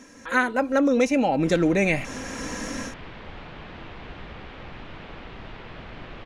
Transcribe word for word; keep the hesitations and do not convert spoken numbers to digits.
อ่ะแล้วแล้วมึงไม่ใช่หมอมึงจะรู้ได้ไง